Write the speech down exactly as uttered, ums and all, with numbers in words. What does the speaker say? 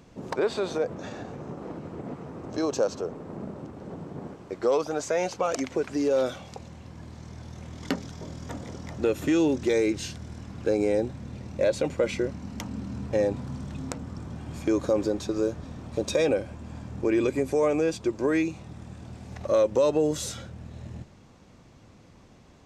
This is a fuel tester. It goes in the same spot you put the uh, the fuel gauge thing in. Add some pressure, and fuel comes into the container. What are you looking for in this? Debris, uh, bubbles.